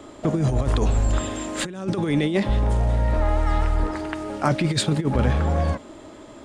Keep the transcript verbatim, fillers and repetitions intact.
तो कोई होगा तो, फिलहाल तो कोई नहीं है, आपकी किस्मत के ऊपर है।